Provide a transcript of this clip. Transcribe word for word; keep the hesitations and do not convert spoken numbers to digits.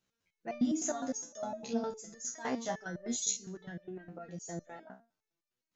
When he saw the storm clouds in the sky, Jackal wished he would have remembered his umbrella.